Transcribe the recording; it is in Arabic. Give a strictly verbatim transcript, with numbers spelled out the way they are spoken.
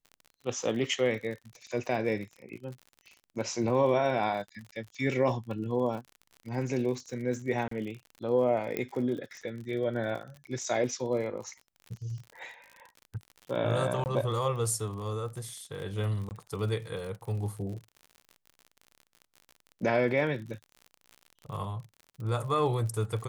بس قبليك شوية كده كنت في تالتة إعدادي تقريبا. بس اللي هو بقى كان كان فيه الرهبة اللي هو أنا هنزل وسط الناس دي هعمل إيه؟ اللي هو إيه كل الأجسام دي وأنا لسه عيل صغير أصلا. ف بدأت برضه في لا. الأول، بس ما بدأتش جيم، كنت بادئ آه، كونج فو. ده جامد ده. اه لا بقى، وانت انت